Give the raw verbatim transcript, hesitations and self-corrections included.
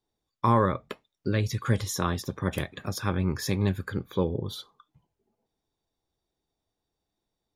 Arup later criticized the project as having significant flaws.